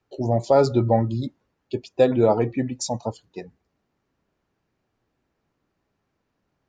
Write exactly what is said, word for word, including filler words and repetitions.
se trouve en face de Bangui, capitale de la République centrafricaine.